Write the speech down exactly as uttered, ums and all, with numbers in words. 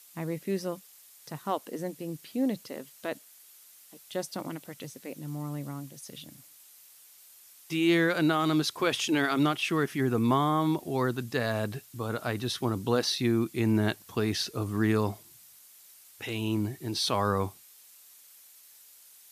My refusal to help isn't being punitive, but I just don't want to participate in a morally wrong decision. Dear anonymous questioner, I'm not sure if you're the mom or the dad, but I just want to bless you in that place of real pain and sorrow.